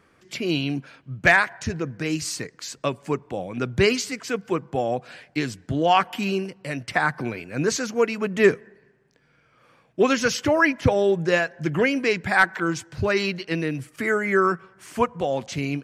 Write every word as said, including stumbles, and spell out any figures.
team back to the basics of football. And the basics of football is blocking and tackling. And this is what he would do. Well, there's a story told that the Green Bay Packers played an inferior football team